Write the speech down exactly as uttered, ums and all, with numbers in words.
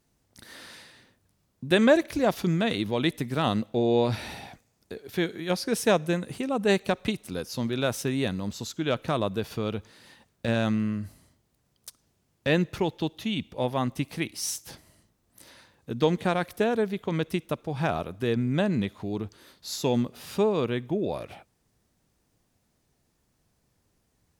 Det märkliga för mig var lite grann, och för jag skulle säga att den, hela det kapitlet som vi läser igenom, så skulle jag kalla det för um, en prototyp av antikrist. De karaktärer vi kommer titta på här, det är människor som föregår